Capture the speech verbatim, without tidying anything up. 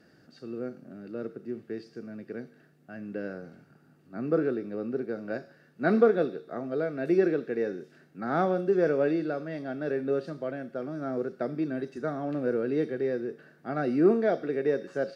சொல்லுவேன், எல்லாரை பற்றியும் பேசிட்டு நினைக்கிறேன். அண்ட் நண்பர்கள் இங்கே வந்திருக்காங்க. நண்பர்கள் அவங்கெல்லாம் நடிகர்கள் கிடையாது. நான் வந்து வேறு வழி இல்லாமல் எங்கள் அண்ணன் ரெண்டு வருஷம் படம் எடுத்தாலும் நான் ஒரு தம்பி நடித்து தான் ஆகணும், வேறு வழியே கிடையாது. ஆனால் இவங்க அப்படி கிடையாது சார்.